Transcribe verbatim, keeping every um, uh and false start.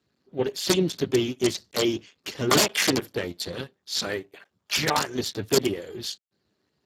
what it seems to be is a collection of data, say, giant list of videos,